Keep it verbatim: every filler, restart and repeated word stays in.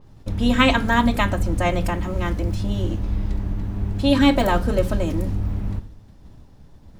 พี่ให้อำนาจในการตัดสินใจในการทำงานเต็มที่พี่ให้ไปแล้วคือ reference